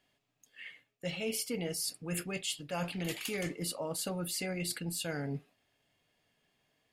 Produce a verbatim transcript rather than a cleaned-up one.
The hastiness with which the document appeared is also of serious concern.